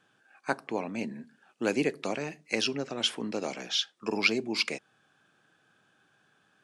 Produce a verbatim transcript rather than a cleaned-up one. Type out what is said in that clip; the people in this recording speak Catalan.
Actualment, la directora és una de les fundadores, Roser Busquet.